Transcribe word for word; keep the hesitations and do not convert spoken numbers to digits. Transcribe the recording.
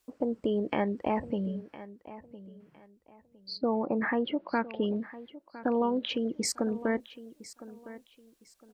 seventeen and ethane. So in hydrocracking, the long chain is converted